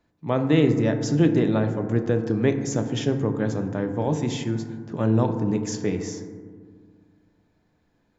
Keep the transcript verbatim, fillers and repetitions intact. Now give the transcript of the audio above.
Monday is the absolute deadline for Britain to make sufficient progress on divorce issues to unlock the next phase.